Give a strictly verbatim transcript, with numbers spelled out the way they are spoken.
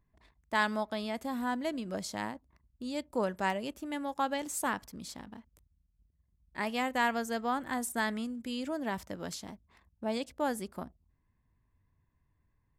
در موقعیت حمله می باشد، یک گل برای تیم مقابل ثبت می شود. اگر دروازه‌بان از زمین بیرون رفته باشد و یک بازیکن